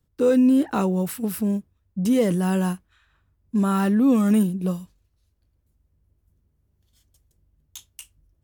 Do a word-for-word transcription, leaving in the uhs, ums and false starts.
tó ní àwọ̀ funfun díẹ̀ lára màlúù rìn lọ.